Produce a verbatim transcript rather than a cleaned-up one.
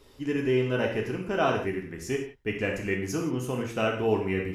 bilgileri de yayınlanarak yatırım kararı verilmesi beklentilerinize uygun sonuçlar doğurmayabilir.